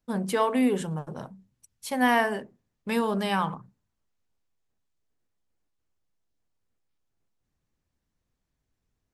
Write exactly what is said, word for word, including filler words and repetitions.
很焦虑什么的。现在没有那样了。